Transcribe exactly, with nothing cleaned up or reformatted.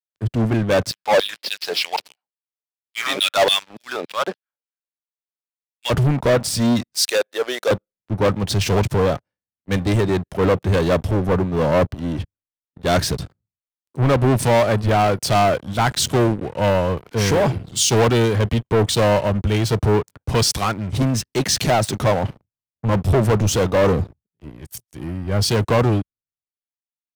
Du ville være tilbøjelig til at tage shorten. Når der var muligheden for det. Måtte hun godt sige, skat, jeg ved godt, du godt må tage shorts på jer, men det her det er et bryllup, det her. Jeg har brug for, at du møder op i jakkesæt. Hun har brug for, at jeg tager laksko og øh, sure. sorte habitbukser og en blazer på, på stranden. Hendes ekskæreste kommer. Hun har brug for, at du ser godt ud. Jeg ser godt ud.